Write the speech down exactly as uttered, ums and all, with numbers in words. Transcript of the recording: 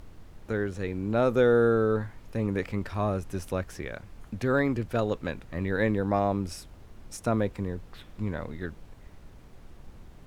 there's another thing that can cause dyslexia. During development, and you're in your mom's stomach and you're, you know, you're